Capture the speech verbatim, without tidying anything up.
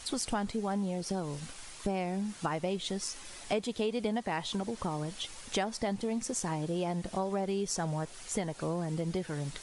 was twenty-one years old, fair, vivacious, educated in a fashionable college, just entering society and already somewhat cynical and indifferent.